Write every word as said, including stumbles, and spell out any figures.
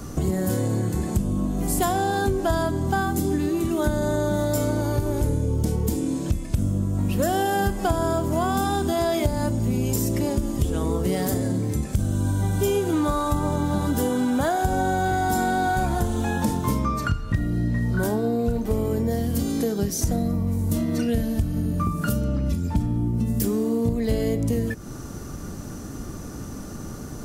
Tous les deux.